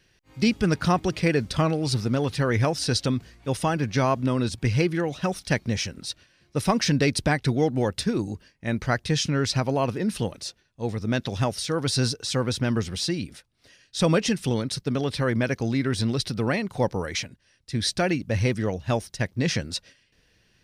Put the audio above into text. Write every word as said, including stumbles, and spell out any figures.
Deep in the complicated tunnels of the military health system, you'll find a job known as behavioral health technicians. The function dates back to World War Two, and practitioners have a lot of influence over the mental health services service members receive. So much influence that the military medical leaders enlisted the RAND Corporation to study behavioral health technicians.